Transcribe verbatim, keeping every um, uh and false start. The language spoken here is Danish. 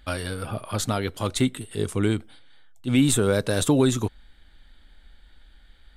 og har snakket praktikforløb. Det viser jo, at der er stor risiko.